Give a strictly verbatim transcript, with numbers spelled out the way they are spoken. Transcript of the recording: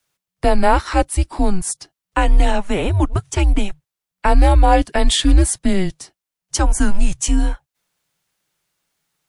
Danach hat sie Kunst. Anna vẽ một bức tranh đẹp. Anna malt ein schönes Bild. Trong giờ nghỉ trưa.